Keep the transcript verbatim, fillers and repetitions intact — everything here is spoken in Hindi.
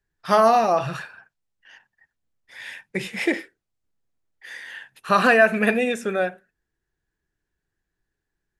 हाँ। हाँ यार, मैंने ये सुना है।